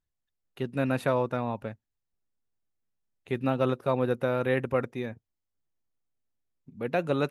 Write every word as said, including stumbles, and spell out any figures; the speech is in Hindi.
कितना नशा होता है वहाँ पे, कितना गलत काम हो जाता है, रेड पड़ती है। बेटा गलत